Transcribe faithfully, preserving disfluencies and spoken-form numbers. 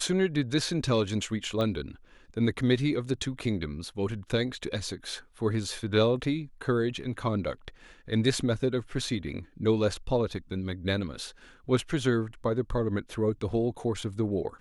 sooner did this intelligence reach London than the Committee of the Two Kingdoms voted thanks to Essex for his fidelity, courage, and conduct, and this method of proceeding, no less politic than magnanimous, was preserved by the Parliament throughout the whole course of the war.